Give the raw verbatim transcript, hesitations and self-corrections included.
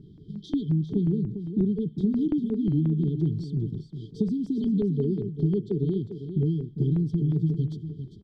특히 방송은 우리가 부활을 이야기하지 않습니다. 세상 사람들도 그것저것 뭐 다른 사람들 같이